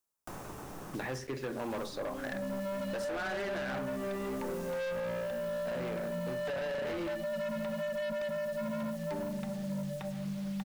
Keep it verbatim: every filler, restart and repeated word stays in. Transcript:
بحس كتلة قمر الصراحة يعني، بس ما علينا يا عم. ايوه انت ايه